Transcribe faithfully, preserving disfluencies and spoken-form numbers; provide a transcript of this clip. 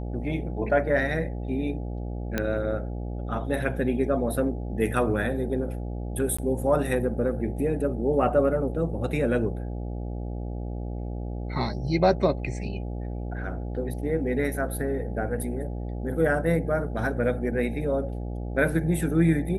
क्योंकि होता क्या है कि अ, आपने हर तरीके का मौसम देखा हुआ है, लेकिन जो स्नोफॉल है, जब बर्फ गिरती है, जब वो वातावरण होता है वो बहुत ही अलग होता है। हाँ, ये बात तो आपकी सही है। हाँ, तो इसलिए मेरे हिसाब से जाना चाहिए। मेरे को याद है एक बार बाहर बर्फ गिर रही थी और बर्फ गिरनी शुरू ही हुई थी।